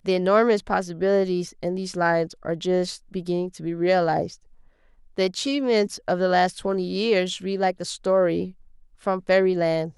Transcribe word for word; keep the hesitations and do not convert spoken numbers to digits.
The enormous possibilities in these lines are just beginning to be realized. The achievements of the last twenty years read like a story from fairyland.